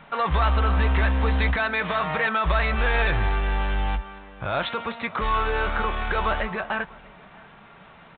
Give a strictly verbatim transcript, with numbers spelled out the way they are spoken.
Ловато развлекать пустяками во время войны. А что пустяковее хрупкого эго арт